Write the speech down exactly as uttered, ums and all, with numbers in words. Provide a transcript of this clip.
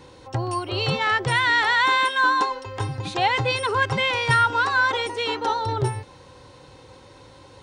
পুরিয়া গেল সেদিন হতে আমার জীবন